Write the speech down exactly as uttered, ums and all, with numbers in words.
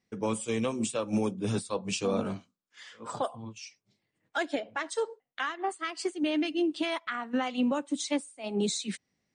لباس و اینا بیشتر مد حساب میشه برام. خب اوکی بچه قبل از هر چیزی بهم بگین که اولین بار تو چه سنی شیفت